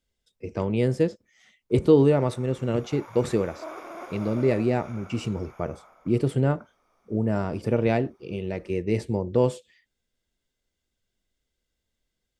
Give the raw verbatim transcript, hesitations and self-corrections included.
estadounidenses. Esto dura más o menos una noche, doce horas, en donde había muchísimos disparos. Y esto es una, una historia real en la que Desmond dos